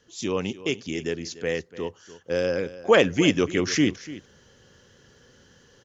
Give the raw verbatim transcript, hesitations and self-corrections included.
e chiede rispetto. Eh, quel video che è uscito